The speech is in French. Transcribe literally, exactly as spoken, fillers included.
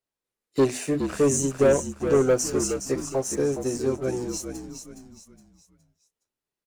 Il fut président de la Société française des urbanistes.